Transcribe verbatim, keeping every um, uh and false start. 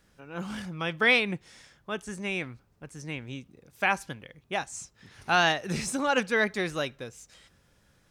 I don't know. My brain. What's his name? What's his name? He Fassbender. Yes. Uh, there's a lot of directors like this.